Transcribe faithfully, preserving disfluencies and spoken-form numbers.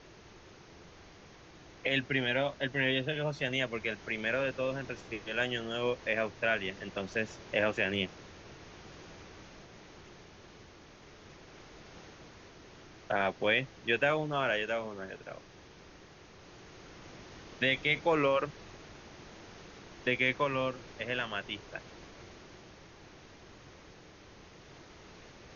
El primero, el primero yo sé que es Oceanía, porque el primero de todos en recibir el año nuevo es Australia, entonces es Oceanía. Ah, pues, yo te hago una ahora, yo te hago una, yo te hago. ¿De qué color, de qué color es el amatista?